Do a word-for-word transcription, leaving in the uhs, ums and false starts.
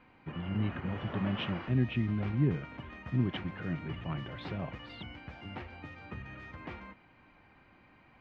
for the unique multidimensional energy milieu in which we currently find ourselves.